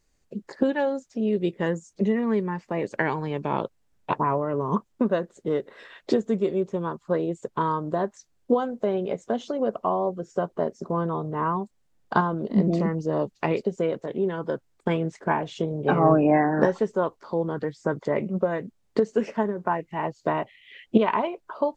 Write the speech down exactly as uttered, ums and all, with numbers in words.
Kudos to you because generally my flights are only about an hour long. That's it, just to get me to my place. Um, that's one thing, especially with all the stuff that's going on now, um, in hmm terms of, I hate to say it, but you know, the planes crashing, Oh, and yeah. that's just a whole nother subject. But just to kind of bypass that, yeah, I hope